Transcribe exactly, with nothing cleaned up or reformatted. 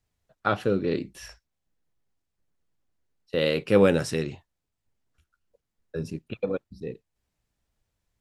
Applegate. Sí, qué buena serie. Es decir, qué buena serie.